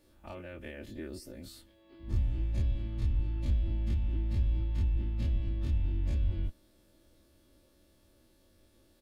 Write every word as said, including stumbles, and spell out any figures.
I don't know if they have to do those things.